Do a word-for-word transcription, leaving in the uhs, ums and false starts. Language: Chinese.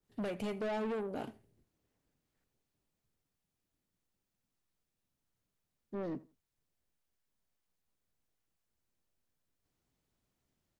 每天都要用的。嗯。